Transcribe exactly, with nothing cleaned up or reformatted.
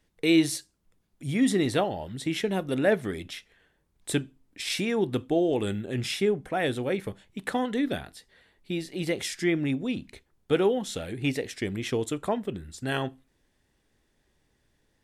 is using his arms. He should have the leverage to shield the ball and, and shield players away from. He can't do that. He's he's extremely weak, but also he's extremely short of confidence. Now,